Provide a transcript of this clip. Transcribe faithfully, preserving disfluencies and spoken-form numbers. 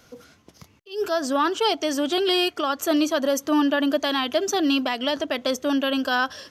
ఇంకా Juan show అయితే జూజంగ్లీ clothes అన్నీ సదిరేస్తూ ఉంటాడు. ఇంకా తన ఐటమ్స్ అన్నీ బ్యాగ్లో అయితే పెట్టేస్తూ ఉంటాడు. ఇంకా